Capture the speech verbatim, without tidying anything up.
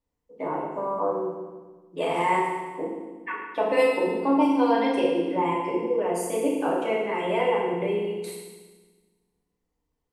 Trời ơi, dạ cũng trong cái cũng có cái hên đó chị, là kiểu như là xe buýt ở trên này á là mình đi